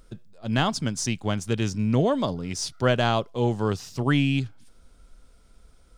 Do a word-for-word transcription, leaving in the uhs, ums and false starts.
announcement sequence that is normally spread out over three